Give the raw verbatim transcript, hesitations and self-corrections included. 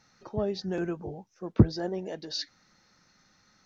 Likewise notable for presenting a discussion